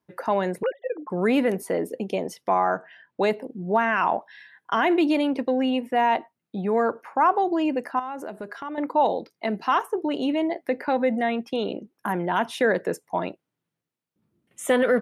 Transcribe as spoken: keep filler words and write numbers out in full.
Cohen's grievances against Barr with, wow, I'm beginning to believe that you're probably the cause of the common cold and possibly even the COVID nineteen. I'm not sure at this point. Senate